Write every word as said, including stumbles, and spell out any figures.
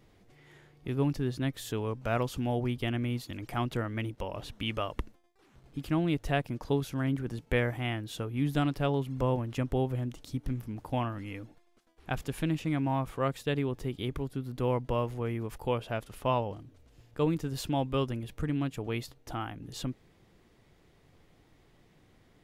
You go into this next sewer, battle some all weak enemies, and encounter a mini-boss, Bebop. He can only attack in close range with his bare hands, so use Donatello's bow and jump over him to keep him from cornering you. After finishing him off, Rocksteady will take April to the door above, where you of course have to follow him. Going to the small building is pretty much a waste of time. There's some